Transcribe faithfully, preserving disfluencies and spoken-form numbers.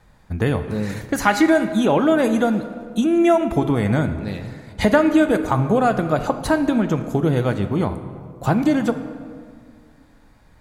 인데요. 네. 사실은 이 언론의 이런 익명 보도에는 네. 해당 기업의 광고라든가 협찬 등을 좀 고려해가지고요. 관계를 좀